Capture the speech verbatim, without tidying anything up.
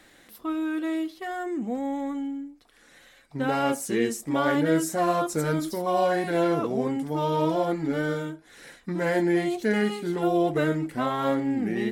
fröhlichem Mund. Das ist meines Herzens Freude und Wonne, wenn ich dich loben kann mit